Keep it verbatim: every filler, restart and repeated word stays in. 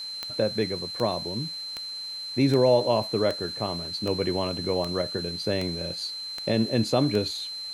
that big of a problem. These are all off the record comments. Nobody wanted to go on record in saying this. And and some just